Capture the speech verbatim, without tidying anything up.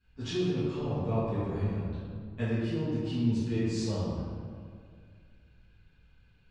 The children of Ham got the upper hand, and they killed the king's big son.